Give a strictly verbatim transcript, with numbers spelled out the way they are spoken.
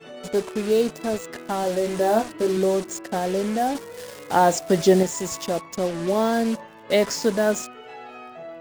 the Creator's calendar, the Lord's calendar, as per Genesis chapter one, Exodus